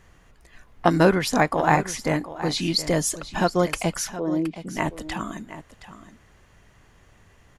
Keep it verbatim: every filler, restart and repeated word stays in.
A motorcycle accident was used as a public explanation at the time.